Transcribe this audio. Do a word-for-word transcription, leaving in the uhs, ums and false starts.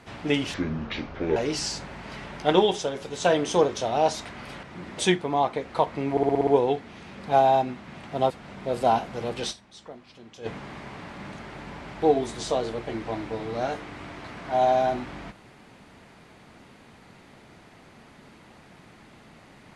least place, and also for the same sort of task, supermarket cotton wool, um, and I've of that that I've just scrunched into balls the size of a ping pong ball there. Um,